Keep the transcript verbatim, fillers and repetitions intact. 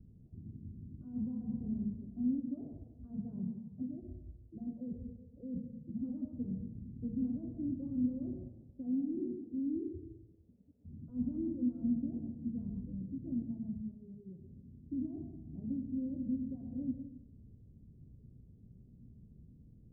आजाद के नाम से, only for Azad. Okay, then eight, eight Bhagat Singh. तो भगत सिंह को हम लोग शहीद ई आजम के नाम से जानते हैं. ठीक है, इनका नेक्स्ट यही है. ठीक है, that is clear. This chapter